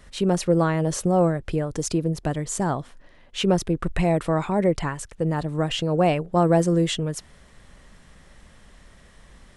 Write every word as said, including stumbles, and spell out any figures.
She must rely on a slower appeal to Stephen's better self. She must be prepared for a harder task than that of rushing away while resolution was